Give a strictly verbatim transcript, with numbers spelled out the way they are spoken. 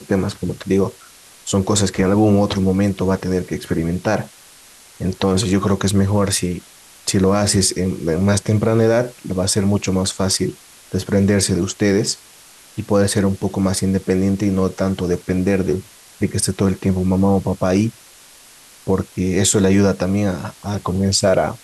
temas, como te digo, son cosas que en algún otro momento va a tener que experimentar. Entonces yo creo que es mejor si, si lo haces en, en más temprana edad, le va a ser mucho más fácil desprenderse de ustedes y poder ser un poco más independiente y no tanto depender de, de que esté todo el tiempo mamá o papá ahí, porque eso le ayuda también a, a comenzar a,